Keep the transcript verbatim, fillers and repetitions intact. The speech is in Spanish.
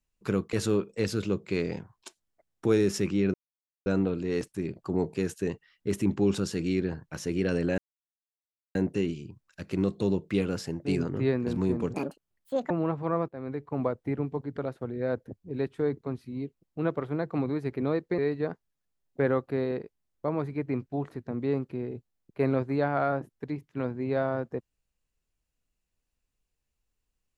Creo que eso, eso es lo que puede seguir dándole este, como que este, este impulso a seguir, a seguir adelante y a que no todo pierda sentido, ¿no? Entiendo, Es muy entiendo. importante. Sí, es como una forma también de combatir un poquito la soledad, el hecho de conseguir una persona, como tú dices, que no depende de ella, pero que, vamos a decir, que te impulse también, que, que en los días tristes, en los días de